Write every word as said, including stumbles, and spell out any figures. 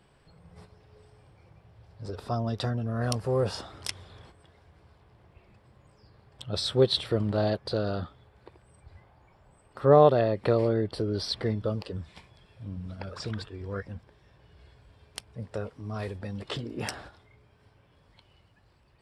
Is it finally turning around for us? I switched from that uh, crawdad color to this green pumpkin, and uh, it seems to be working. I think that might have been the key.